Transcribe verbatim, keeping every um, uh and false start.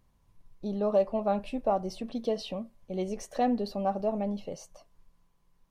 Il l'aurait convaincu par des supplications et les extrêmes de son ardeur manifeste.